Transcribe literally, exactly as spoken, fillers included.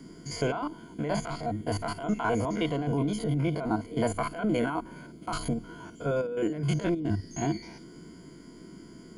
cela, mais l'aspartame. L'aspartame, par exemple, est un agoniste du glutamate. Et l'aspartame est là partout. Euh, la vitamine, hein,